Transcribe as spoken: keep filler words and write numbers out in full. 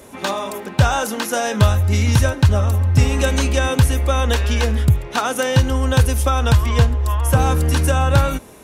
But das uns einmal easier now. Tinga ni ganze pana kien. Haza enuna ze fana fien. Safti taran.